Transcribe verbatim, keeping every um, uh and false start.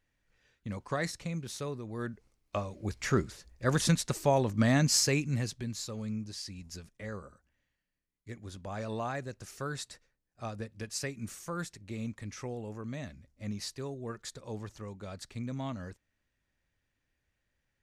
You know, Christ came to sow the word uh, with truth. Ever since the fall of man, Satan has been sowing the seeds of error. It was by a lie that the first uh, that that Satan first gained control over men, and he still works to overthrow God's kingdom on earth.